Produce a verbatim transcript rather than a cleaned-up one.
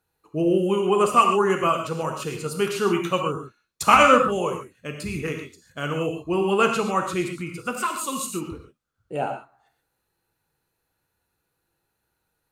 Well, well, well, let's not worry about Ja'Marr Chase. Let's make sure we cover Tyler Boyd and T. Higgins, and we'll, we'll, we'll let Ja'Marr Chase beat us. That sounds so stupid. Yeah.